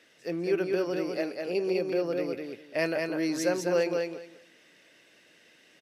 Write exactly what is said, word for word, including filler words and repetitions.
immutability and amiability and, and resembling